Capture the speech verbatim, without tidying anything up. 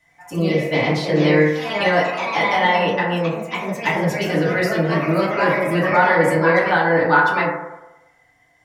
To need to finish, and they're, you know, and, and I, I mean, I can speak as a person who grew up with, with runners and marathon and watching my